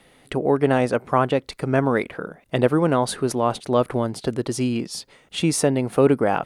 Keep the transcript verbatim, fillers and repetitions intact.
to organize a project to commemorate her and everyone else who has lost loved ones to the disease. She's sending photographs